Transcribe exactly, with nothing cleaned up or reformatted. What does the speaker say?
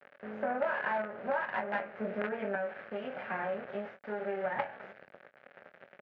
So what I what I like to do in my free time is to relax